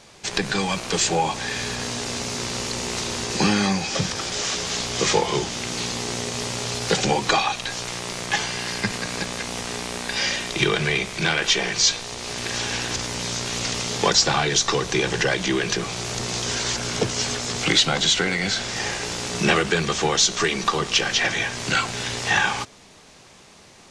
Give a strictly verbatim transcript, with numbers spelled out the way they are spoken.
To go up before, well, before who? Before God. You and me, not a chance. What's the highest court they ever dragged you into? Police magistrate, I guess. Never been before a Supreme Court judge, have you? No. No.